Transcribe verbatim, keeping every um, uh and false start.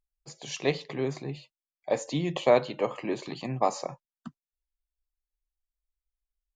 ist schlecht löslich, als Dihydrat jedoch löslich in Wasser.